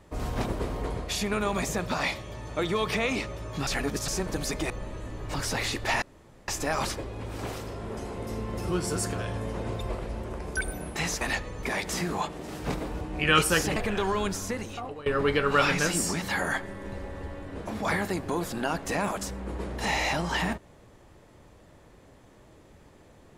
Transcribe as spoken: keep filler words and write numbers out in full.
Shinonome-senpai, are you okay? Must have the symptoms again. Looks like she passed out. Who is this guy? This guy too. You know, second, second to Ruin City. Oh wait, are we gonna reminisce? Why is he with her? Why are they both knocked out? The hell happened?